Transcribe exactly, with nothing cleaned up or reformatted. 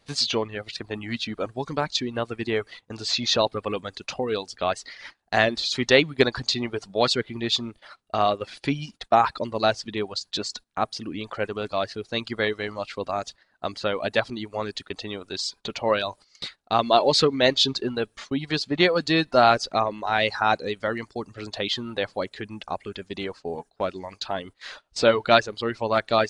This is John here for Skimp on YouTube, and welcome back to another video in the C Sharp development tutorials, guys. And today we're going to continue with voice recognition. Uh, the feedback on the last video was just absolutely incredible, guys, so thank you very very much for that. Um, so I definitely wanted to continue with this tutorial. Um, I also mentioned in the previous video I did that um, I had a very important presentation, therefore I couldn't upload a video for quite a long time. So guys, I'm sorry for that, guys.